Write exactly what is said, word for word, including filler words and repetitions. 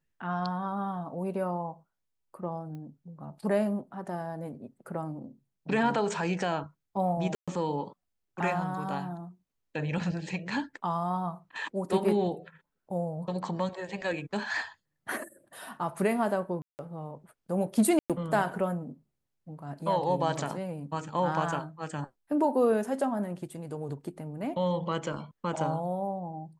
아, 오히려 그런 뭔가 불행하다는 이- 그런 뭔가, 불행하다고 자기가 어, 믿어서 불행한 거다. 아, 약간 이런 생각? 아, 오, 되게, 너무, 어, 너무 건방진 생각인가? 아, 불행하다고 해서 너무 기준이 높다 응. 그런 뭔가 어, 어, 이야기인 맞아. 거지. 맞아. 어, 맞아. 아, 맞아. 행복을 설정하는 기준이 너무 높기 때문에, 어, 맞아. 맞아. 어,